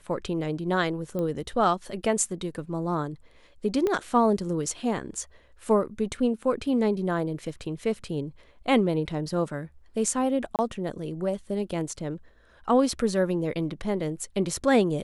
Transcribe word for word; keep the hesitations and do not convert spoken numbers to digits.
fourteen ninety-nine, with Louis the twelfth against the Duke of Milan, they did not fall into Louis's hands, for between fourteen ninety-nine and fifteen fifteen, and many times over, they sided alternately with and against him, always preserving their independence and displaying it